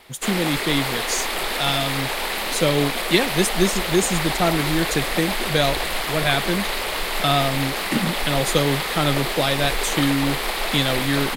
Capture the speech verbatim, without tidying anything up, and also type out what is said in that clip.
There's too many favorites. Um, so yeah, this this this is the time of year to think about what happened, um, and also kind of apply that to, you know, your